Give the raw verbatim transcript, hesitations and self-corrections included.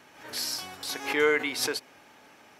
security system.